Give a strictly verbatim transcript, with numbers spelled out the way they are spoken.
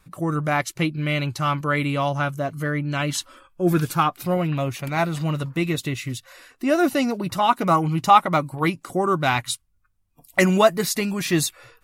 quarterbacks, Peyton Manning, Tom Brady, all have that very nice over-the-top throwing motion. That is one of the biggest issues. The other thing that we talk about when we talk about great quarterbacks and what distinguishes